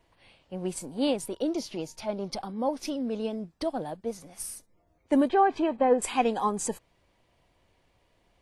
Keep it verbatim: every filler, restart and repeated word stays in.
In recent years, the industry has turned into a multi-million dollar business. The majority of those heading on